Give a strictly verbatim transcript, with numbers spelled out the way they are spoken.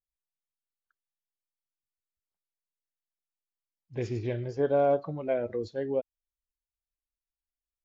Decisiones era como la de Rosa de Guadalupe.